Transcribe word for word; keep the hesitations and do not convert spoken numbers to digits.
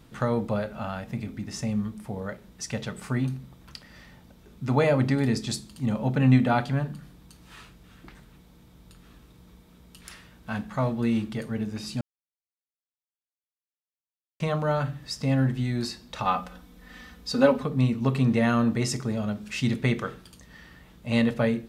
Pro, but uh, I think it would be the same for SketchUp Free. The way I would do it is just, you know, open a new document. I'd probably get rid of this camera, standard views, top. So that'll put me looking down basically on a sheet of paper. And if I